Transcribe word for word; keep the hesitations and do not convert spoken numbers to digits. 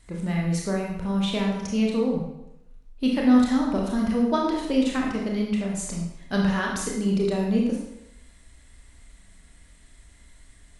of Mary's growing partiality at all. He could not help but find her wonderfully attractive and interesting, and perhaps it needed only the